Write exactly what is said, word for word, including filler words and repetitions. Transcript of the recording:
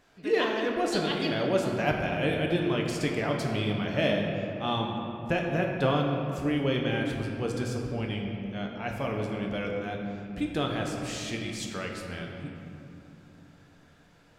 Yeah, it wasn't, you know, it wasn't that bad. It, it didn't like stick out to me in my head. Um, that that Dunn three-way match was, was disappointing. Uh, I thought it was going to be better than that. Pete Dunne has some shitty strikes, man.